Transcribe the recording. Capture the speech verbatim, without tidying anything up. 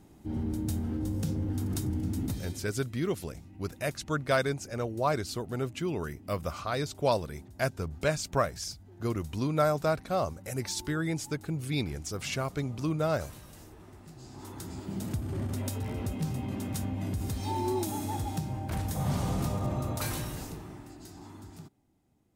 And says it beautifully, with expert guidance and a wide assortment of jewelry of the highest quality at the best price. Go to Blue Nile dot com and experience the convenience of shopping Blue Nile.